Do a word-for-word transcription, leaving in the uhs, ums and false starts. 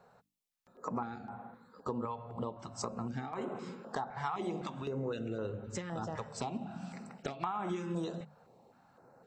các bạn cùng rộp đột thật sạch năng hói cặp hói dương tục viên nguyện lờ và tục sánh tộc máu dương